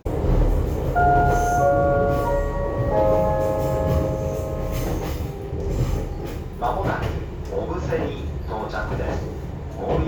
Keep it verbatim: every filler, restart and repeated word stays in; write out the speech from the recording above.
まもなく小布施に到着です。